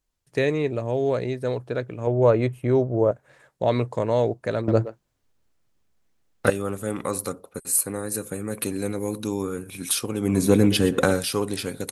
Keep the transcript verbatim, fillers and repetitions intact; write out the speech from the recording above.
تاني اللي هو ايه زي ما قلت لك اللي هو يوتيوب و... واعمل قناة والكلام ده. ايوه انا فاهم قصدك، بس انا عايز افهمك اللي انا برضو الشغل بالنسبه لي مش هيبقى شغل شركات